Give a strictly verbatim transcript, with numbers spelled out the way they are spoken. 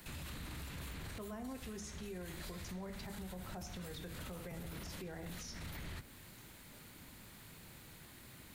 The language was geared towards more technical customers with programming experience.